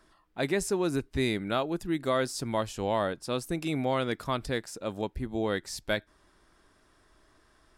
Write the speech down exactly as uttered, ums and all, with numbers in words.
I guess it was a theme, not with regards to martial arts. I was thinking more in the context of what people were expecting.